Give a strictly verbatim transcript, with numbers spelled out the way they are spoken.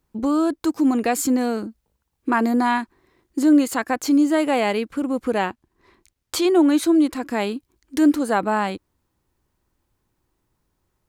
जोबोद दुखु मोनगासिनो, मानोना जोंनि साखाथिनि जायगायारि फोर्बोफोरा थि नङै समनि थाखाय दोनथ'जाबाय।